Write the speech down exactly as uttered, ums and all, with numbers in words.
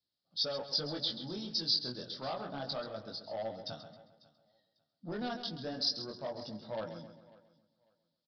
So, so which leads us to this. Robert and I talk about this all the time. We're not convinced the Republican Party